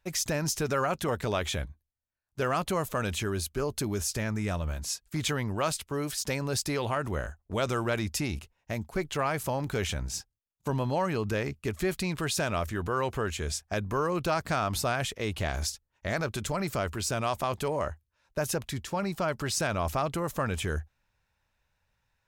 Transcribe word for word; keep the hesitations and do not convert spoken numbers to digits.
extends to their outdoor collection. Their outdoor furniture is built to withstand the elements, featuring rust-proof stainless steel hardware, weather-ready teak, and quick-dry foam cushions. For Memorial Day, get fifteen percent off your Burrow purchase at burrow.com slash ACAST and up to twenty-five percent off outdoor. That's up to twenty-five percent off outdoor furniture.